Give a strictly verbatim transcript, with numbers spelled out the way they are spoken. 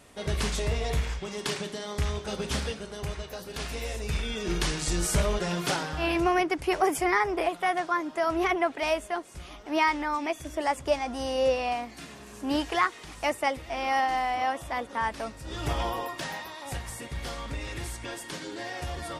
Il momento più emozionante è stato quando mi hanno preso, mi hanno messo sulla schiena di Nicla e ho, sal e ho saltato.